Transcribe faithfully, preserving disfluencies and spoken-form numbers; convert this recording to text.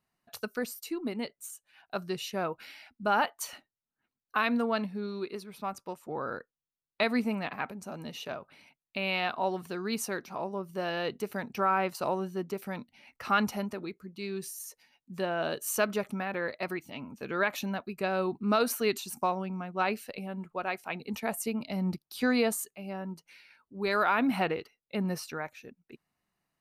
the first two minutes of the show. But I'm the one who is responsible for everything that happens on this show. And all of the research, all of the different drives, all of the different content that we produce, the subject matter, everything, the direction that we go. Mostly it's just following my life and what I find interesting and curious and where I'm headed in this direction.